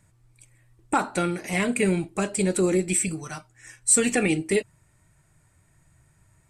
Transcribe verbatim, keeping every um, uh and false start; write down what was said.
Patton è anche un pattinatore di figura, solitamente